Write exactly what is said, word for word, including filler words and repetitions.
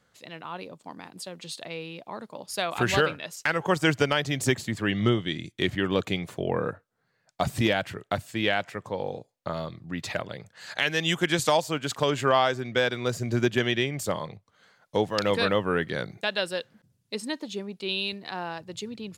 in an audio format instead of just a article. So For I'm sure. loving this. And of course, there's the nineteen sixty-three movie if you're looking for a theatri- a theatrical um, retelling. And then you could just also just close your eyes in bed and listen to the Jimmy Dean song over and over Good. and over again. That does it. Isn't it the Jimmy Dean, uh, the Jimmy Dean